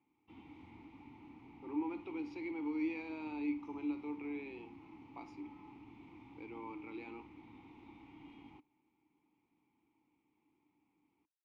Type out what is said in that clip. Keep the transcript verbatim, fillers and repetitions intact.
Por un momento pensé que me podía ir a comer la torre fácil, pero en realidad no.